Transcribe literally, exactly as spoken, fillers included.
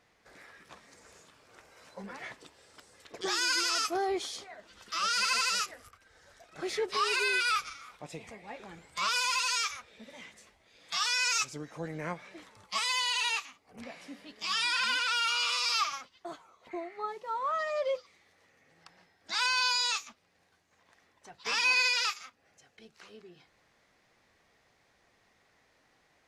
Oh my God. Push. Push your baby. I'll take it. It's a white one. Look at that. Is it recording now? You got two feet. Oh, oh my God. It's a big one. It's a big baby.